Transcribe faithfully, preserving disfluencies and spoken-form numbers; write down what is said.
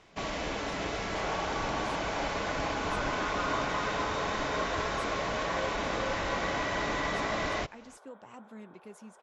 I just feel bad for him because he's